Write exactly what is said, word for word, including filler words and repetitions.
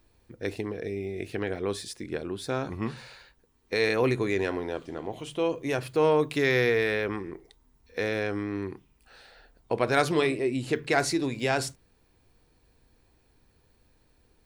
Έχει, είχε μεγαλώσει στη Γιαλούσα. Mm-hmm. Ε, όλη η οικογένειά μου είναι από την Αμόχωστο. Γι' αυτό και ε, ε, ο πατέρας μου είχε πιάσει δουλειά